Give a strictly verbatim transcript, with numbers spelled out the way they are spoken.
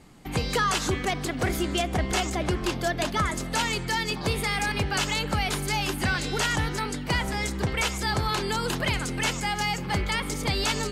Kažu Petre, brzi vjetar, prekaju ti dodaj gaz. Toni, Toni, Cizaroni, pa Frenko je sve iz droni. U narodnom kazalištu predstavu vam novu spremam. Predstava je fantastična, jednom